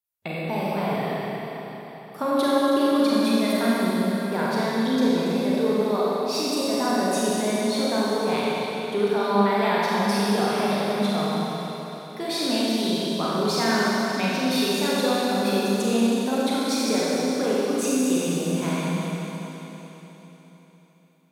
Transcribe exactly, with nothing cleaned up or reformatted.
而败坏了。空中遍布成群的苍蝇，表征因着人类的堕落，世界的道德气氛受到污染，如同满了成群有害的昆虫。各式媒体、网络上乃至学校中同学之间，都充斥着污秽不清洁的言谈。